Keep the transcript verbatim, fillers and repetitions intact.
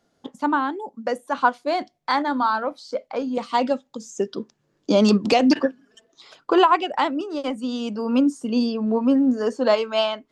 سامعة عنه بس حرفيا انا ما اعرفش اي حاجة في قصته. يعني بجد كل كل حاجة، آه، مين يزيد ومين سليم ومين سليمان.